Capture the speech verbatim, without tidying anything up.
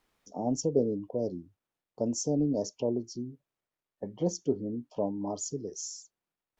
answered an inquiry concerning astrology addressed to him from Marseilles.